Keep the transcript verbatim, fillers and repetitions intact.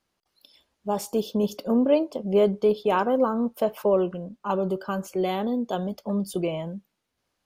Was dich nicht umbringt, wird dich jahrelang verfolgen, aber du kannst lernen, damit umzugehen.